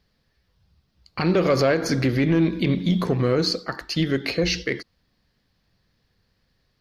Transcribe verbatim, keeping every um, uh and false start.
Andererseits gewinnen im E-Commerce aktive Cashbacks